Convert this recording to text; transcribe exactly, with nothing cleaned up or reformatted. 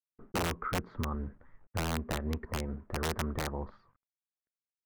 The recruitsmen earned that nickname, the Rhythm Devils.